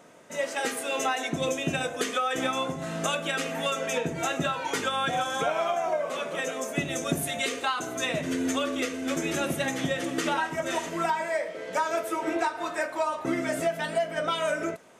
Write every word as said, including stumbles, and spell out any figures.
Deixa suma ligou mina com doyo. Ok, m'vomir, anda budoyo. Ok, nous vini vous seguir café. Ok, nous vini servir du café. Garanti ou m'ka côté corps, oui, mais c'est fait lever mal.